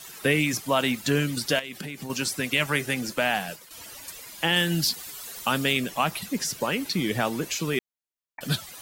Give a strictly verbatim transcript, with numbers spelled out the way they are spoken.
these bloody doomsday people just think everything's bad. And, I mean, I can explain to you how literally